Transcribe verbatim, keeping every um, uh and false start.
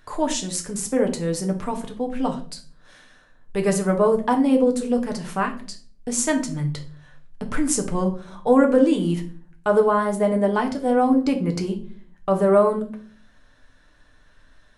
cautious conspirators in a profitable plot, because they were both unable to look at a fact, a sentiment, a principle, or a belief otherwise than in the light of their own dignity, of their own